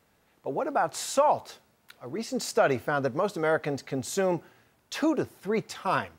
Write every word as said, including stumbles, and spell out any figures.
But what about salt? A recent study found that most Americans consume two to three times